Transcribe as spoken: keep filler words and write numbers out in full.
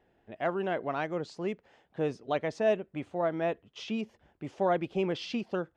And every night when I go to sleep, because like I said, before I met Sheath, before I became a sheather,